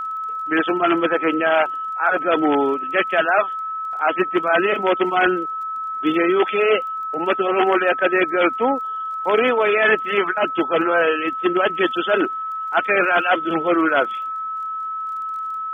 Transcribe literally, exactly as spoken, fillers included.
bilisummaan uummata keenya argamu jechaadhaaf asitti baanee mootummaan biyya U K uummata Oromoolee akka deeggartu horii wayyaan itti fudhattu kan ittiin ajjeetu san akka irraa dhaabdu godhuudhaaf.